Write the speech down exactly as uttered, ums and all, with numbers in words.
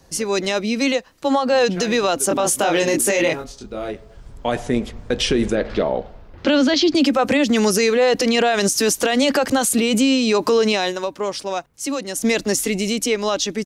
Сегодня объявили, помогают добиваться поставленной цели. Правозащитники по-прежнему заявляют о неравенстве в стране как наследии ее колониального прошлого. Сегодня смертность среди детей младше пяти